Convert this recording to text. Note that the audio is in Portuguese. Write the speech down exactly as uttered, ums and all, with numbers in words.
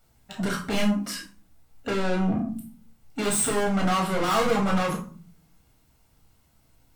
de repente um, eu sou uma nova Laura, uma nova